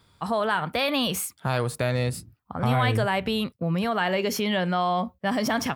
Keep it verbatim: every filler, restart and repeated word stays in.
后浪 Dennis。嗨，我是 Dennis。另外一个来宾，我们又来了一个新人哦，然后很想抢